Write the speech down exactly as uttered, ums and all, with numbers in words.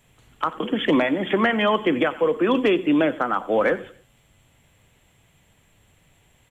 Αυτό τι σημαίνει? Σημαίνει ότι διαφοροποιούνται οι τιμές αναχώρες